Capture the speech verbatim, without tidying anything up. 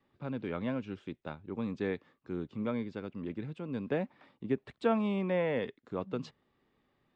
판에도 영향을 줄 수 있다. 요건 이제 그 김광일 기자가 좀 얘기를 해줬는데 이게 특정인의 그 어떤